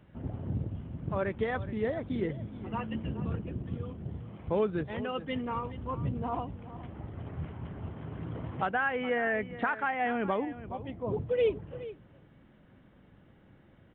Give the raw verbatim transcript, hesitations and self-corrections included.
और ये K F C है या की है? How's it? And open now, open now. अदा ये क्या खाया है भाऊ? कुकड़ी।